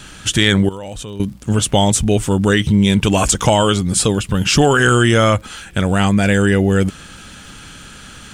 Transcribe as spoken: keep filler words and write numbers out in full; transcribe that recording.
understand we're also responsible for breaking into lots of cars in the Silver Spring Shore area and around that area where